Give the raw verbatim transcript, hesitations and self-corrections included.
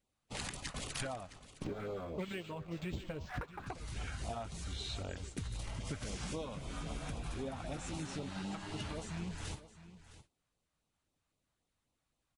Ja. Ja. Und eben auch nur dich fest. Ach du Scheiße. So. Ja, erste Mission abgeschlossen.